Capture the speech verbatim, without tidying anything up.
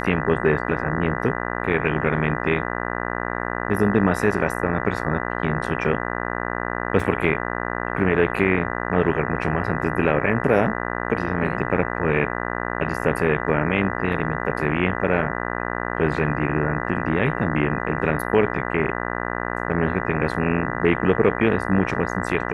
tiempos de desplazamiento, que regularmente es donde más se desgasta una persona, pienso yo, pues porque primero hay que madrugar mucho más antes de la hora de entrada, precisamente para poder alistarse adecuadamente, alimentarse bien para pues rendir durante el día y también el transporte, que a menos que tengas un vehículo propio es mucho más incierto.